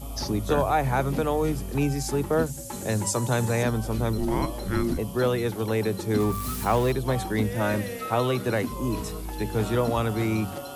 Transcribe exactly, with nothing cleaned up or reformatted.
sleeper? So I haven't been always an easy sleeper, and sometimes I am and sometimes it really is related to how late is my screen time, how late did I eat, because you don't want to be